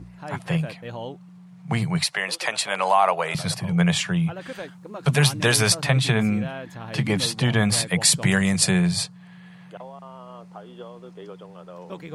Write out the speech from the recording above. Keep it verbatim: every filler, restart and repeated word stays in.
I think we, we experience tension in a lot of ways in student ministry. But there's there's this tension to give students experiences.